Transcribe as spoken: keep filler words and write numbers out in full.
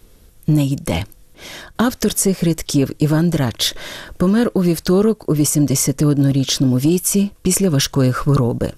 не йде. Автор цих рядків Іван Драч помер у вівторок у вісімдесятиоднорічному віці після важкої хвороби.